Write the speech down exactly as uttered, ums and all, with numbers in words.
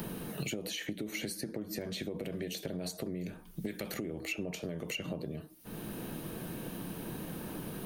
że od świtu wszyscy policjanci w obrębie czternastu mil wypatrują przemoczonego przechodnia.